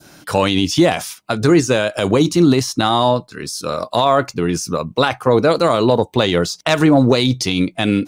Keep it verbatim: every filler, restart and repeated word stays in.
coin E T F. Uh, there is a, a waiting list now. There is uh, ARK, there is uh, BlackRock. There, there are a lot of players, everyone waiting. And